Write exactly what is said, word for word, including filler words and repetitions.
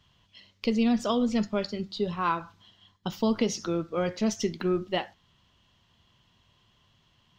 Because, you know, it's always important to have a focus group or a trusted group that